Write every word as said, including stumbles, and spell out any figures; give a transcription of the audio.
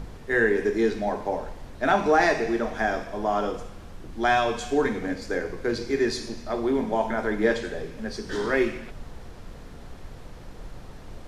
area that is Moore Park. And I'm glad that we don't have a lot of loud sporting events there, because it is, we went walking out there yesterday, and it's a great